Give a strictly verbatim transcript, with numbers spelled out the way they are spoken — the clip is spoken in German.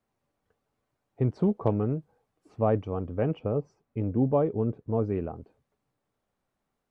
Hinzu kommen zwei Joint Ventures in Dubai und Neuseeland.